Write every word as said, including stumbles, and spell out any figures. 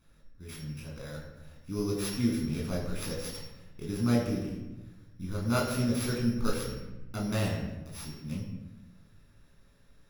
reasoned Javert. You will excuse me if I persist. It is my duty. You have not seen a certain person, a man, this evening.